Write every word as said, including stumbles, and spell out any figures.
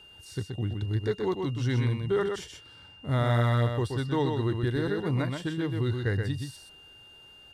Це культовый. Так вот, у Джин и Берч после долгого перерыва начали выходить